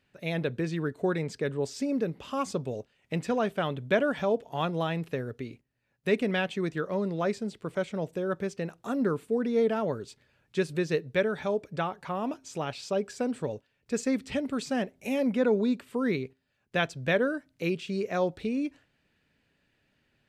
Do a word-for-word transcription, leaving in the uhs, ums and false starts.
and a busy recording schedule seemed impossible until I found BetterHelp Online Therapy. They can match you with your own licensed professional therapist in under forty-eight hours. Just visit betterhelp.com slash psychcentral to save ten percent and get a week free. That's better, H E L P